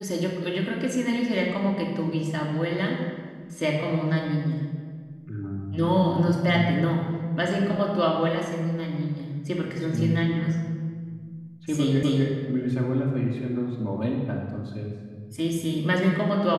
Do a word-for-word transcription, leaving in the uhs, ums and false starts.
O sea, yo, yo creo que cien años sería como que tu bisabuela sea como una niña. No, no, Mm, espérate, no. Va a ser como tu abuela siendo una niña. Sí, porque son cien sí. años. Sí, porque Sí, digo que sí. mi bisabuela falleció en los noventa, entonces. Sí, sí. Más bien como tu